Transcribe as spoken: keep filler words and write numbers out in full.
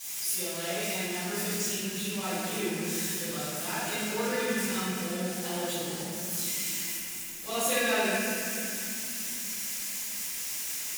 C L A, and number fifteen, P Y Q. Good luck with that. In order to become bowl eligible. Well, I'll say that